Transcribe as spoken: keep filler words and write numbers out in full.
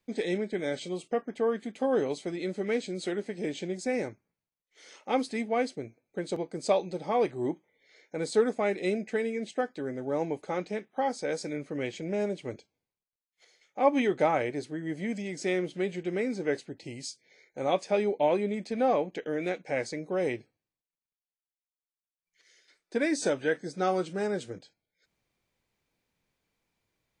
to AIM International's preparatory tutorials for the Information Certification Exam. I'm Steve Weissman, Principal Consultant at Holly Group, and a certified AIM training instructor in the realm of content process and information management. I'll be your guide as we review the exam's major domains of expertise, and I'll tell you all you need to know to earn that passing grade. Today's subject is knowledge management.